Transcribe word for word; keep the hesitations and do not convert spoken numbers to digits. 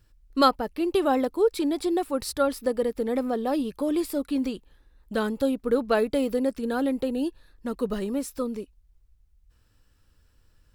మా పక్కింటి వాళ్లకు చిన్న చిన్న ఫుడ్ స్టాల్ల్స్ దగ్గర తినడం వల్ల ఈకోలీ సోకింది, దాంతో ఇప్పుడు బయట ఏదైనా తినాలంటేనే నాకు భయమేస్తోంది.